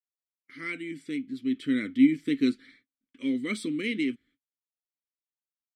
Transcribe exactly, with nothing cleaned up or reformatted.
how do you think this may turn out? Do you think, because on WrestleMania,